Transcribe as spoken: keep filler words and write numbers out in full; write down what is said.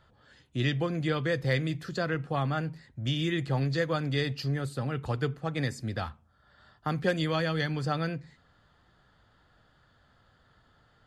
일본 기업의 대미 투자를 포함한 미일 경제관계의 중요성을 거듭 확인했습니다. 한편 이와야 외무상은